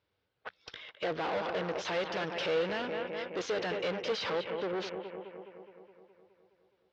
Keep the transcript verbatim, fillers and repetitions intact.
Er war auch eine Zeit lang Kellner, bis er dann endlich Hauptberuf